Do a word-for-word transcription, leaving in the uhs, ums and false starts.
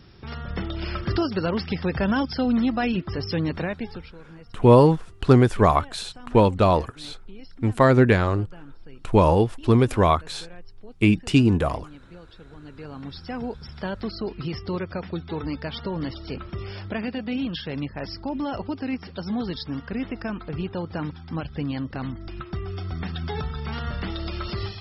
Хто з беларускіх выканаўцаў не баіцца сёння трапіць у чорныя... twelve Plymouth Rocks, twelve dollars. And farther down, twelve Plymouth Rocks, eighteen dollars. Белому сцягу статусу гісторыка-культурнай каштоўнасці. Пра гэта ды іншае Міхась Скобла гутарыць з музычным крытыкам Вітаўтам Мартыненкам.